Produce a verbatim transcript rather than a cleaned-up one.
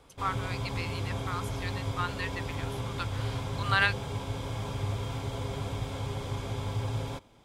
Pardo gibi yine Fransız yönetmenleri de biliyorsunuzdur. Bunlara